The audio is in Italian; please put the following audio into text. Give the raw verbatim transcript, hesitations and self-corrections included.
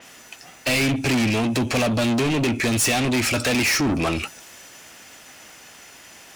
È il primo dopo l'abbandono del più anziano dei fratelli Shulman.